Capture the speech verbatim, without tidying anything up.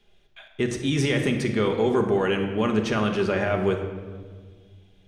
it's easy, I think, to go overboard. And one of the challenges I have with